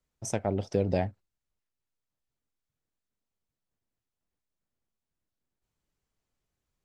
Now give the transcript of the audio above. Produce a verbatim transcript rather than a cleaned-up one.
حاسك على الاختيار ده يعني.